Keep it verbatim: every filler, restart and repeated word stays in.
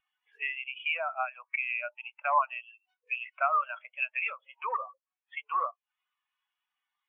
eh, dirigida a los que administraban el, el Estado en la gestión anterior, sin duda, sin duda.